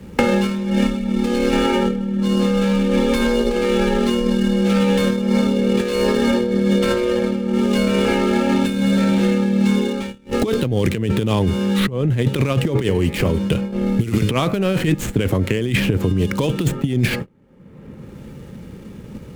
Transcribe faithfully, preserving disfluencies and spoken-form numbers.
Guten Morgen miteinander. Schön, habt ihr Radio B O eingeschaltet. Wir übertragen euch jetzt den evangelisch reformierten Gottesdienst